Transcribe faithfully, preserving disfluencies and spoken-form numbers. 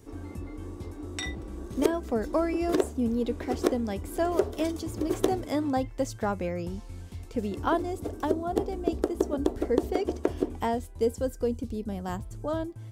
Now for Oreos, you need to crush them like so and just mix them in like the strawberry. To be honest, I wanted to make this one perfect as this was going to be my last one,